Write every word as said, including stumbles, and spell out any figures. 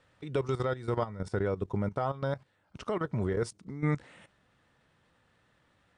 i dobrze zrealizowany serial dokumentalny, aczkolwiek mówię, jest...